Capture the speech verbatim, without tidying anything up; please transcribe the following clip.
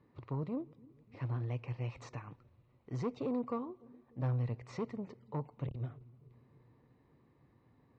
Op het podium? Ga dan lekker recht staan. Zit je in een call? Dan werkt zittend ook prima.